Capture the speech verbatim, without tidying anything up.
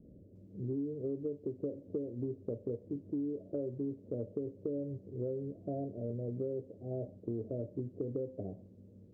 being able to capture this capacity or this procession going on enables us to have richer data.